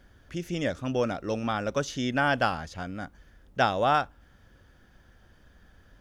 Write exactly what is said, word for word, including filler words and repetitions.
พี่ซีเนี่ยข้างบนอ่ะลงมาแล้วก็ชี้หน้าด่าฉันอ่ะด่าว่า